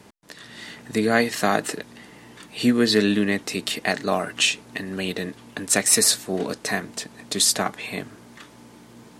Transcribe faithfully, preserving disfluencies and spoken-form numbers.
The guy thought he was a lunatic at large and made an unsuccessful attempt to stop him.